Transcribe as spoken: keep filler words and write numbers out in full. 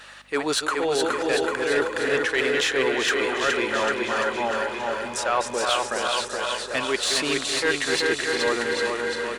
It was cold, that bitter, penetrating chill which we hardly know in my home in southwest France, and which seemed characteristic of northern Italy.